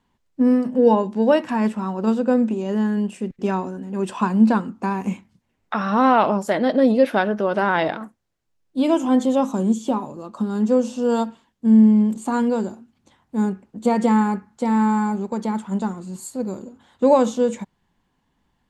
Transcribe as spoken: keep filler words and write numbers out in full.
嗯，我不会开船，我都是跟别人去钓的那种，有船长带。啊，哇塞，那那一个船是多大呀？一个船其实很小的，可能就是嗯三个人，嗯加加加，如果加船长是四个人，如果是全